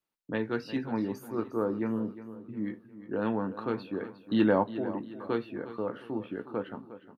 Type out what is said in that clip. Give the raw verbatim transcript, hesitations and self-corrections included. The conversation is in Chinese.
每个系统有四个英语、人文科学、医疗护理、科学和数学课程。